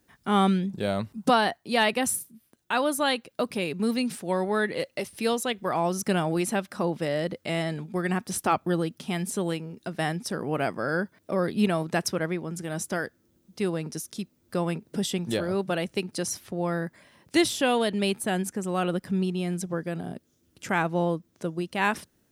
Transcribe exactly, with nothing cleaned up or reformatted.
Um, yeah. But yeah, I guess I was like, okay, moving forward, it, it feels like we're all just going to always have COVID and we're going to have to stop really canceling events or whatever. Or, you know, that's what everyone's going to start doing. Just keep going, pushing yeah. through. But I think just for this show, it made sense because a lot of the comedians were going to travel the week after.